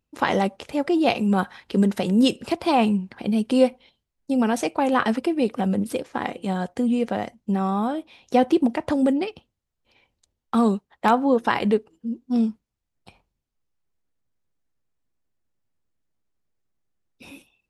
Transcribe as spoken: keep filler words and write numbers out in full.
Không phải là theo cái dạng mà kiểu mình phải nhịn khách hàng phải này kia, nhưng mà nó sẽ quay lại với cái việc là mình sẽ phải ờ, tư duy và nó giao tiếp một cách thông minh ấy. Ừ, đó vừa phải được. Ừ.